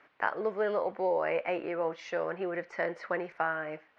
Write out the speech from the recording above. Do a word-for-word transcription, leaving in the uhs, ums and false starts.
that lovely little boy, eight-year-old Sean, he would have turned twenty-five.